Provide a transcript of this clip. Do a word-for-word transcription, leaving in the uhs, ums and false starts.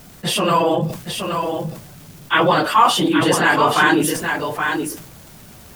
Additional, additional. I want to caution you, just not go find these, just not go find these.